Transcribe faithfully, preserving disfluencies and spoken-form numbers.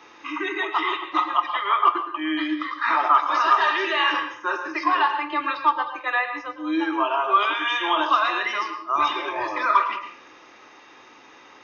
C'est quoi la cinquième leçon de la psychanalyse? Oui, voilà, la solution à la psychanalyse.